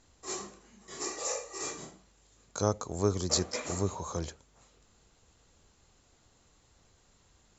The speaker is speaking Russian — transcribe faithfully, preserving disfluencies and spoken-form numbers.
как выглядит выхухоль